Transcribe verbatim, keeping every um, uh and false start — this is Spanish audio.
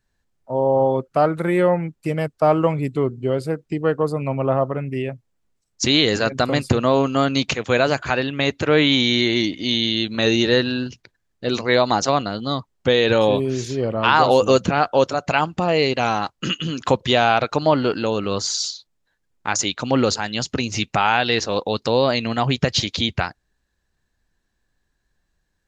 O tal río tiene tal longitud. Yo ese tipo de cosas no me las aprendía. Sí, exactamente. Entonces, Uno, uno ni que fuera a sacar el metro y, y medir el, el río Amazonas, ¿no? Pero, sí, sí, era algo ah, o- así. otra, otra trampa era copiar como lo- lo- los, así como los años principales o, o todo en una hojita chiquita.